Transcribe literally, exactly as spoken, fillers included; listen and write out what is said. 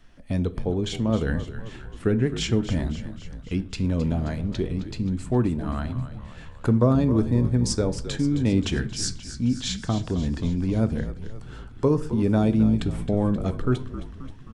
and a Polish mother, Frédéric Chopin, eighteen oh nine to eighteen forty-nine, combined within himself two natures, each complementing the other, both uniting to form a person.